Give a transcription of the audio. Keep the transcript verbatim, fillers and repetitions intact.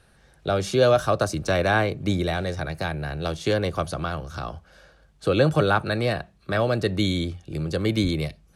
เราเชื่อว่าเขาตัดสินใจได้ดีแล้วในสถานการณ์นั้นเราเชื่อในความสามารถของเขาส่วนเรื่องผลลัพธ์นั้นเนี่ยแม้ว่ามันจะดีหรือมันจะไม่ดีเนี่ย